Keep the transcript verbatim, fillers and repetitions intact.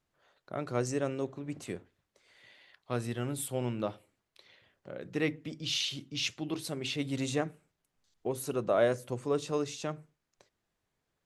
Kanka Haziran'da okul bitiyor. Haziran'ın sonunda. Ee, direkt bir iş iş bulursam işe gireceğim. O sırada IELTS TOEFL'a çalışacağım.